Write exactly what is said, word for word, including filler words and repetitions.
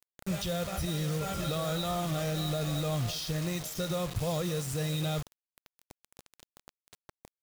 جبتی رو لا اله الا الله شنید صدا پای زینب